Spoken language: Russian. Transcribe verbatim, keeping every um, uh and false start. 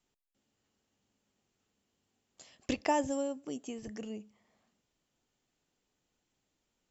приказываю выйти из игры